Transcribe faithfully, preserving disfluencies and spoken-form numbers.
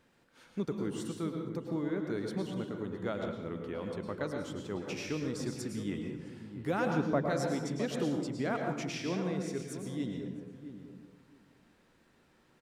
Ну, такое, что-то такое это, и смотришь на какой-нибудь гаджет на руке, он тебе показывает, что у тебя учащенное сердцебиение. Гаджет показывает тебе, что у тебя учащенное сердцебиение.